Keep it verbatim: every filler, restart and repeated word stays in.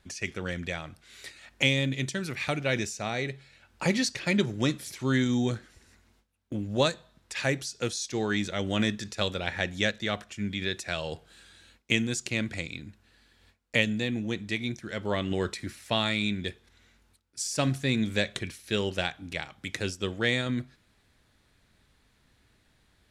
to take the Ram down. And in terms of how did I decide, I just kind of went through what types of stories I wanted to tell that I had yet the opportunity to tell in this campaign, and then went digging through Eberron lore to find something that could fill that gap, because the Ram